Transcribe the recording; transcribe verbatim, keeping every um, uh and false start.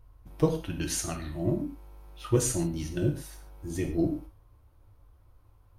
Porte de Saint-Jean, soixante-dix-neuf, zéro